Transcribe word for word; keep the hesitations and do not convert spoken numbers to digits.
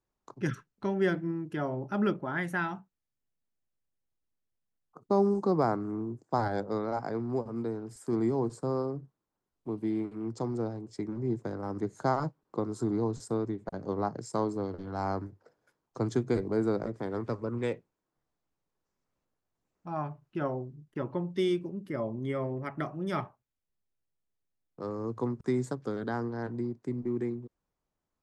Kiểu công việc kiểu áp lực quá hay sao? Không, cơ bản phải ở lại muộn để xử lý hồ sơ, bởi vì trong giờ hành chính thì phải làm việc khác, còn xử lý hồ sơ thì phải ở lại sau giờ để làm. Còn chưa kể bây giờ anh phải đang tập văn nghệ. Ờ, kiểu kiểu công ty cũng kiểu nhiều hoạt động ấy nhở. Ở công ty sắp tới đang à, đi team building.